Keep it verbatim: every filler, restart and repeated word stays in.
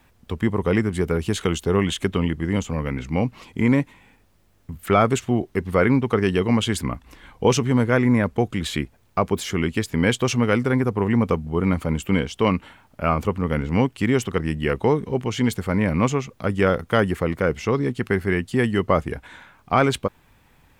το οποίο προκαλείται από τις διαταραχές της χολυστερόλης και των λιπιδίων στον οργανισμό, είναι βλάβες που επιβαρύνουν το καρδιαγγειακό μας σύστημα. Όσο πιο μεγάλη είναι η απόκλιση από τις φυσιολογικές τιμές, τόσο μεγαλύτερα είναι και τα προβλήματα που μπορεί να εμφανιστούν στον ανθρώπινο οργανισμό, κυρίως στο καρδιαγγειακό, όπως είναι στεφανία νόσος, αγκιακά εγκεφαλικά επεισόδια και περιφερειακή αγκιοπάθεια. Άλλες